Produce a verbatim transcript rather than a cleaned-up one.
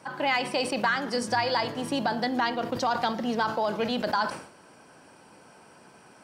ICIC bank, just dial, ITC, बंधन bank और कुछ और कंपनीज में आपको ऑलरेडी बता